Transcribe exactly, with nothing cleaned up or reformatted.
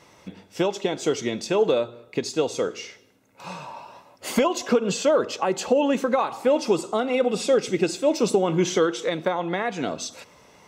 Filch can't search again. Tilda can still search. Filch couldn't search. I totally forgot. Filch was unable to search because Filch was the one who searched and found Maginos.